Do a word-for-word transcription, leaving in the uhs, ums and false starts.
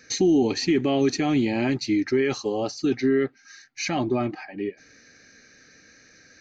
素细胞将沿脊椎和四肢上端排列。